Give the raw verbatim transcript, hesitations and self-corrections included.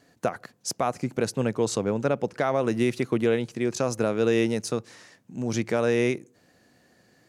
Tak, zpátky k Prestonu Nicholsovi. On teda potkával lidi v těch odděleních, kteří ho třeba zdravili, něco mu říkali.